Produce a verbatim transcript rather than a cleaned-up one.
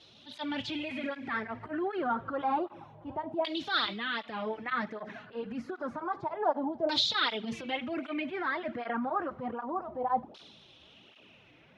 San Marcellese lontano, a colui o a colei che tanti anni fa, nata o nato e vissuto a San Marcello, ha dovuto lasciare questo bel borgo medievale per amore o per lavoro o per altri